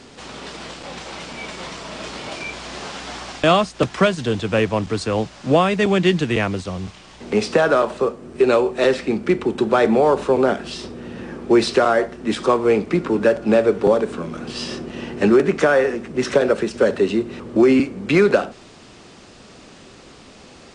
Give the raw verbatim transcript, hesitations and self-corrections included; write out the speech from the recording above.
I asked the president of Avon Brazil why they went into the Amazon. Instead of, uh, you know, asking people to buy more from us, we start discovering people that never bought from us. And with the ki- this kind of strategy, we build up